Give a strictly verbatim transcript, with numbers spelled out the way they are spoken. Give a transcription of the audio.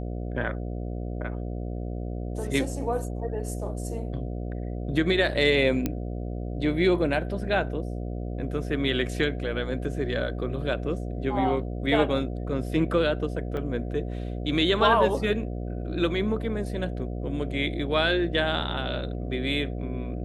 Claro, claro. Sí. Entonces igual se ve esto, sí. Yo mira, eh, yo vivo con hartos gatos, entonces mi elección claramente sería con los gatos. Yo Ah, vivo, vivo claro. con, con cinco gatos actualmente y me llama la Wow. atención lo mismo que mencionas tú, como que igual ya a vivir